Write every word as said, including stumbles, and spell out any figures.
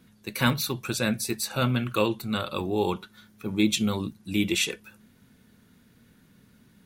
The council presents its Herman Goldner Award for regional leadership.